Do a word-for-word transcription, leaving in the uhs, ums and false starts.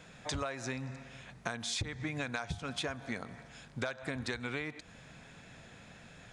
Utilizing and shaping a national champion that can generate